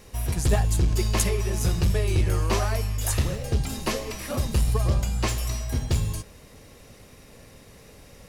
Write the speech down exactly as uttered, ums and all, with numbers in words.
Cause that's what dictators are made of, right? Where do they come from?